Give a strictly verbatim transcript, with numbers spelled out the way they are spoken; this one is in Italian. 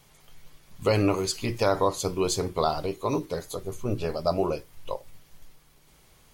Vennero iscritti alla corsa due esemplari, con un terzo che fungeva da muletto.